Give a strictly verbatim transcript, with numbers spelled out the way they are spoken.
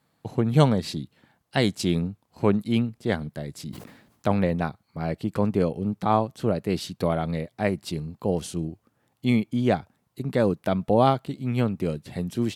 分享的是爱情、婚姻这项代志。当然啦，嘛会去讲到阮兜厝内底是大人的爱情故事，因为伊啊应该有淡薄仔去影响到现主